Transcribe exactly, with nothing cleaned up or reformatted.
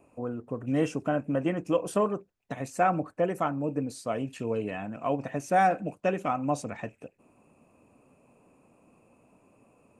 والكورنيش، وكانت مدينة الأقصر تحسها مختلفة عن مدن الصعيد شوية يعني، أو تحسها مختلفة عن مصر حتى.